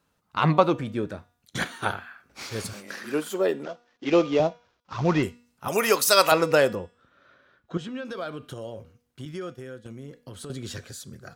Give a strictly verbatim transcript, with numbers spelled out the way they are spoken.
안 봐도 비디오다. 세상에 이럴 수가 있나? 일억이야? 아무리 아무리 역사가 다른다 해도 구십 년대 말부터 비디오 대여점이 없어지기 시작했습니다.